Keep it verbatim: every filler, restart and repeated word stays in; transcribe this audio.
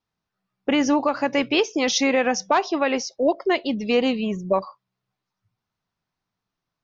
При звуках этой песни шире распахивались окна и двери в избах.